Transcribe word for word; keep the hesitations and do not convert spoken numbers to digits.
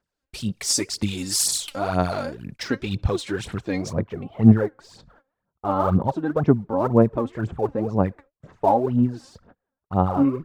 peak sixties uh, trippy posters for things like Jimi Hendrix. Um, also did a bunch of Broadway posters for things like Follies. Um,